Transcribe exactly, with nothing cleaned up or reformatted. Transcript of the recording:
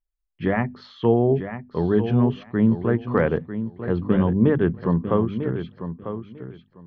Jack's sole Jack's original sole screenplay original credit screenplay has been omitted from posters.